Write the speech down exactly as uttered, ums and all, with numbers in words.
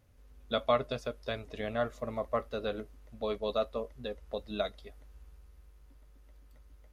La parte septentrional forma parte del voivodato de Podlaquia.